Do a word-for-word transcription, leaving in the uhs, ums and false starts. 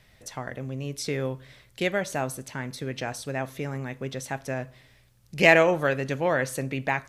It's hard, and we need to give ourselves the time to adjust without feeling like we just have to get over the divorce and be back